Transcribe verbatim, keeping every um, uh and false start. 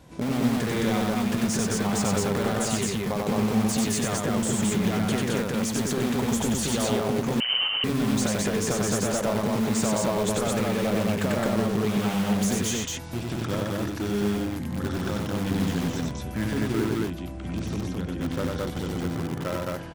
Una dintre ele a venit însă de masa de operație. Balconul este acum subiect de anchetă. Inspectorii de construcție au conclus. Nu s-a interesat de starea balconului sau a balustradei de la ridicarea cablului în anii optzeci. Este clar că rezultatul unei neglijențe. În felul legii, există măsuri de ridicare a caselor de lucrare